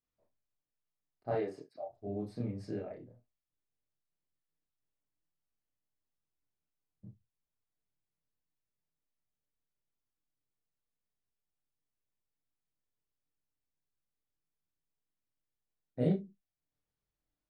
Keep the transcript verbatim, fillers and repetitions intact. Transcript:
他也是从胡志明市来的。哎，